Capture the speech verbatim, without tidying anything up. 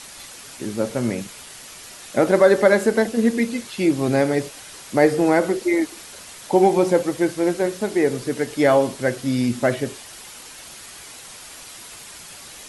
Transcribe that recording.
Exatamente. É um trabalho que parece até ser repetitivo, né? Mas, mas não é porque, como você é professora, você deve saber. Não sei para que aula, para que faixa.